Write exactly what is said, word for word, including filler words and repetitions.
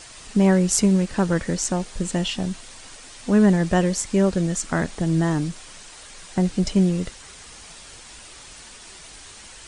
Mary soon recovered her self-possession. Women are better skilled in this art than men, and continued,